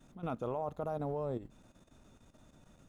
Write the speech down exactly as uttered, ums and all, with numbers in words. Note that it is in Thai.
มันอาจจะรอดก็ได้นะเว้ย